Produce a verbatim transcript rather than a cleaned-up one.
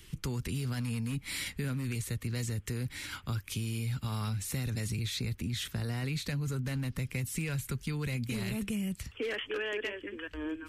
Tóth Éva néni, ő a művészeti vezető, aki a szervezésért is felel. Isten hozott benneteket, sziasztok, jó reggelt! Jó reggelt! Sziasztok, jó reggelt!